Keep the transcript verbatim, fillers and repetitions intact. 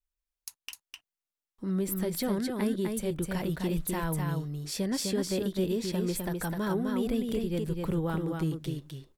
Mister John aigĩte nduka igĩrĩ taũni. Ciana ciothe igĩrĩ cia Mister Kamau nĩ iraingĩrire thukuru wa mũthingi.